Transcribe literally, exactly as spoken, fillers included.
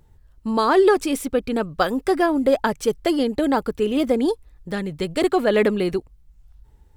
మాల్లో చేసిపెట్టిన బంకగా ఉండే ఆ చెత్త ఏంటో నాకు తెలియదని దాని దగ్గరకు వెళ్ళడం లేదు.